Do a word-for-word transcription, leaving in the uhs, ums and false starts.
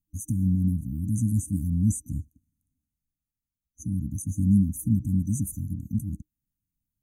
auf der meiner Würde sowas wie ein Muskel. Schade, dass sich hier niemand findet, der mir diese Frage beantwortet.